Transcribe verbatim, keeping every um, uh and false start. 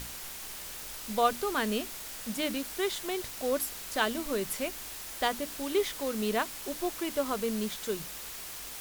বর্তমানে যে refreshment course চালু হয়েছে, তাতে পুলিশ কর্মীরা উপকৃত হবেন নিশ্চয়ই।